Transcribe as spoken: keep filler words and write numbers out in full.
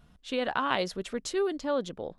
She had eyes which were too intelligible,